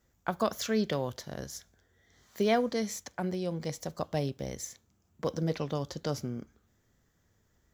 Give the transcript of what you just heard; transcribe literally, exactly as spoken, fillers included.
I've got three daughters. The eldest and the youngest have got babies, but the middle daughter doesn't.